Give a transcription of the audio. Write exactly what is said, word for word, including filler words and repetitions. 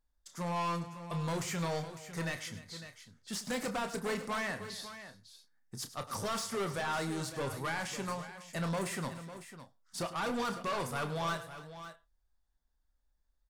strong emotional connections. Just think about the great brands. It's a cluster of values, both rational and emotional. So I want both. I want